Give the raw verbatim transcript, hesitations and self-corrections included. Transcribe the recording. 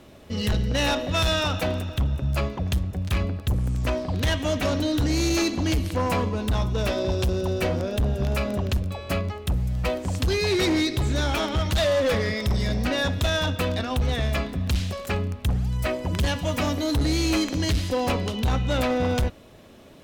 You never, never gonna leave me for another. Sweet darling, you never, and oh yeah, never gonna leave me for another.